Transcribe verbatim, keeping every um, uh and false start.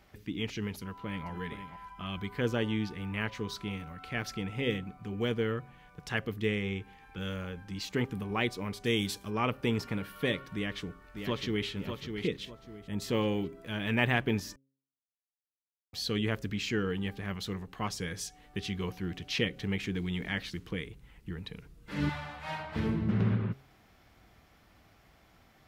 the instruments that are playing already. Uh, because I use a natural skin or calfskin head, the weather, the type of day, the the strength of the lights on stage, a lot of things can affect the actual the fluctuation actual, the of pitch. Fluctuation. And so, uh, and that happens. So you have to be sure, and you have to have a sort of a process that you go through to check to make sure that when you actually play, you're in tune.